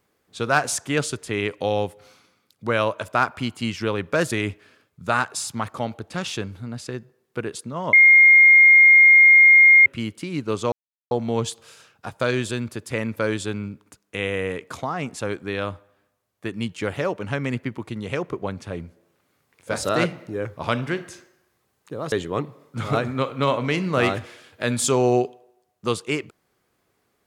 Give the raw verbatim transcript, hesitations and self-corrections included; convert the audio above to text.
So that scarcity of, well, if that P T is really busy, that's my competition. And I said, but it's not. P T, there's almost a thousand to ten thousand uh, clients out there that need your help. And how many people can you help at one time? fifty? Yeah. one hundred? Yeah, that's as you want. Right. Know what I mean? Like, Aye. And so there's eight